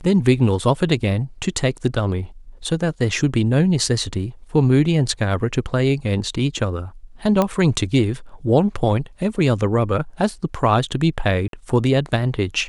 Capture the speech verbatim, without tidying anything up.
Then Vignals offered again to take the dummy, so that there should be no necessity for Moody and Scarborough to play against each other, and offering to give one point every other rubber as the prize to be paid for the advantage.